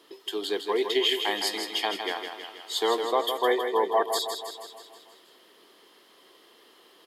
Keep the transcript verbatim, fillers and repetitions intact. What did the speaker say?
to the British fencing champion, Sir Godfrey Roberts.